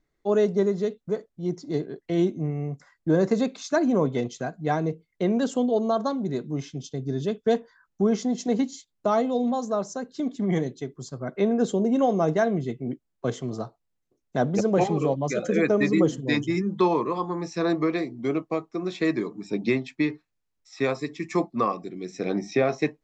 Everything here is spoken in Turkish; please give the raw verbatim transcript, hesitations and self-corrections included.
oraya gelecek ve yet- e, e, yönetecek kişiler yine o gençler. Yani eninde sonunda onlardan biri bu işin içine girecek ve bu işin içine hiç dahil olmazlarsa kim kimi yönetecek bu sefer? Eninde sonunda yine onlar gelmeyecek mi başımıza? Yani bizim ya başımız doğru. olmazsa ya çocuklarımızın evet, dediğin, başında olacak. Dediğin doğru ama mesela hani böyle dönüp baktığında şey de yok. Mesela genç bir siyasetçi çok nadir mesela. Hani siyaset